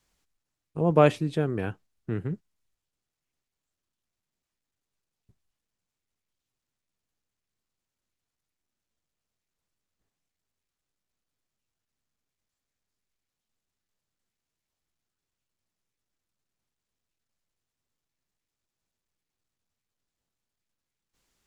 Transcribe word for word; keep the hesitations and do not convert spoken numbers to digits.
Ama başlayacağım ya. Hı hı.